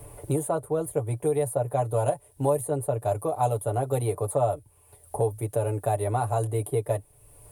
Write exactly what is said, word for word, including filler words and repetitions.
New south Wales र Victoria सरकारद्वारा Morrison सरकारको आलोचना गरिएको छ। खोप वितरण कार्यमा हाल देखिएका